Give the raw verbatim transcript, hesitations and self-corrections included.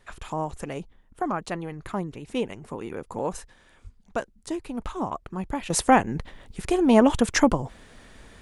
laughed heartily, from our genuine kindly feeling for you, of course. But joking apart, my precious friend, you've given me a lot of trouble.